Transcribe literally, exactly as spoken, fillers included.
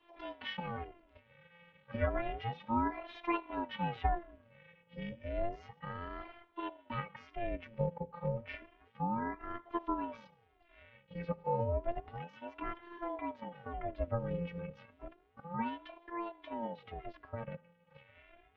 He arranges for Strike Chaser. He is uh, a backstage vocal coach for uh, The Voice. He's all over the place. He's got hundreds and hundreds of arrangements with great, great tunes to his credit.